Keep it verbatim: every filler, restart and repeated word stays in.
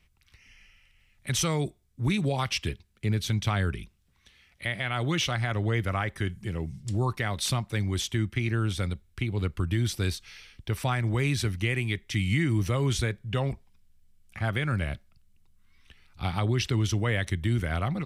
And so we watched it in its entirety. And I wish I had a way that I could, you know, work out something with Stu Peters and the people that produce this to find ways of getting it to you, those that don't have internet. I, I wish there was a way I could do that. I'm gonna